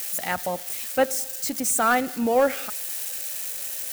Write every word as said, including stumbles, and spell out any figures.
Apple, but to design more